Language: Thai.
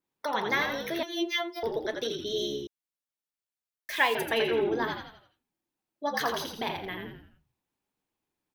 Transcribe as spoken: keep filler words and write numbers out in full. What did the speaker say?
ก่อนหน้านี้ก็ยังปกติดีใครจะไปรู้ล่ะว่าเขาคิดแบบนั้น